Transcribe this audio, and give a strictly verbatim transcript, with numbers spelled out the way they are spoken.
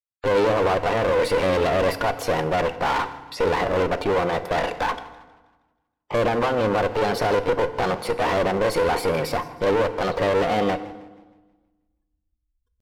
Ei Jehovaita heruisi heille edes katseen vertaa, sillä he olivat juoneet verta. Heidän vanginvartijansa oli tiputtanut sitä heidän vesilasiinsa ja juottanut heille ennen